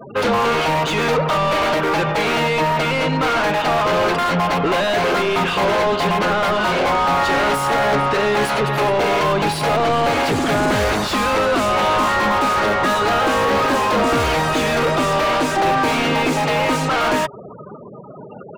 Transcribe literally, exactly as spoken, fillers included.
Don't you are the beat in my heart. Let me hold you now, just like this before you start to cry. You are the light of the dark. You are the beat in my heart.